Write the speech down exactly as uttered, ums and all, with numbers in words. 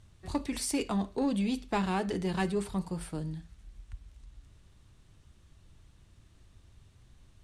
Propulsé en haut du hit-parade des radios francophones.